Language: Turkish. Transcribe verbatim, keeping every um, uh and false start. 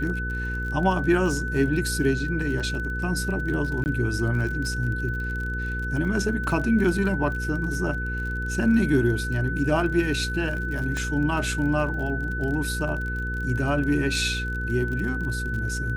Ama biraz evlilik sürecini de yaşadıktan sonra biraz onu gözlemledim sanki. Yani mesela bir kadın gözüyle baktığınızda sen ne görüyorsun? Yani ideal bir eşte yani şunlar şunlar ol, olursa ideal bir eş diyebiliyor musun mesela?